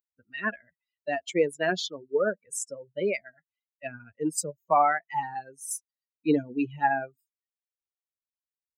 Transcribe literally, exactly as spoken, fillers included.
the matter, that transnational work is still there uh, insofar as, you know, we have